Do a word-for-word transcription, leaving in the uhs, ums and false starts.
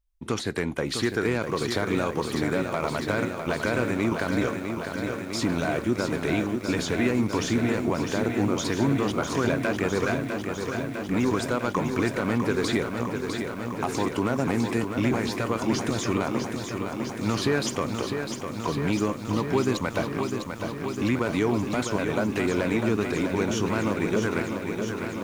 setenta y siete de aprovechar la oportunidad para matar, la cara de Liu cambió. Sin la ayuda de Liu, le sería imposible aguantar unos segundos bajo el ataque de Brand. Liu estaba completamente desierto. Afortunadamente, Liu estaba justo a su lado. No seas tonto. Conmigo, no puedes matarlo. Liu dio un paso adelante y el anillo de Teigu en su mano brilló de reino.